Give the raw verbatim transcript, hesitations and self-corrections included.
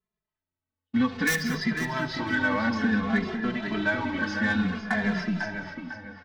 Los tres se sitúan sobre la base del prehistórico lago glacial Agassiz.